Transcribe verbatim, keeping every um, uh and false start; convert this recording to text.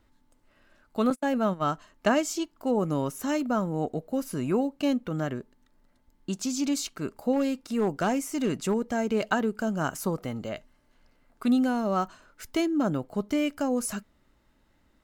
この裁判は代執行の裁判を起こす要件となる著しく公益を害する状態であるかが争点で、国側は普天間の固定化を避け